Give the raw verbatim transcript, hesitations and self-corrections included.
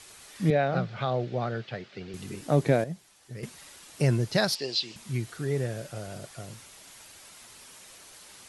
yeah. of how watertight they need to be. Okay. Right. And the test is you, you create a, a, a